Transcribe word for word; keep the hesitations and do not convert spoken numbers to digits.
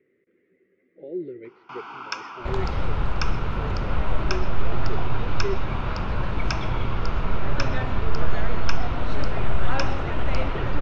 All lyrics written by Harry Styles.